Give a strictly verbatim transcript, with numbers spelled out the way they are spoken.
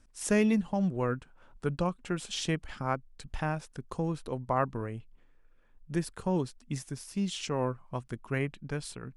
Sailing homeward, the doctor's ship had to pass the coast of Barbary. This coast is the seashore of the great desert.